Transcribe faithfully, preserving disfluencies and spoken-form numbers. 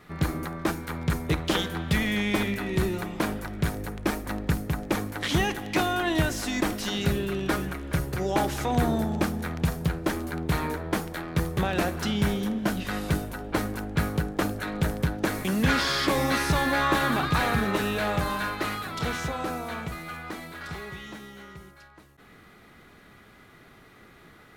et qui dure. Rien qu'un lien subtil pour enfants maladif. Une chose sans moi m'a amené là, trop fort.